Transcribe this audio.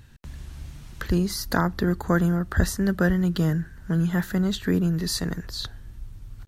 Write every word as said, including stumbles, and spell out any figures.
Please stop the recording by pressing the button again when you have finished reading this sentence.